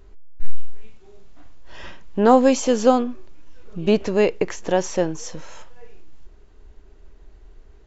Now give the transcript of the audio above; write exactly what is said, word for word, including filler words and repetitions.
новый сезон битвы экстрасенсов